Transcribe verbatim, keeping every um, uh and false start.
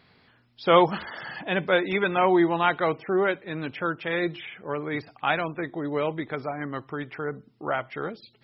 So, and but even though we will not go through it in the church age, or at least I don't think we will, because I am a pre-trib rapturist,